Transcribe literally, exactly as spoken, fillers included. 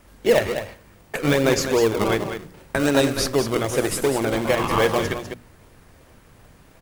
Yeah. yeah. And then they scored, and, I, and then they scored when I said it's still one of them games where everyone's going to...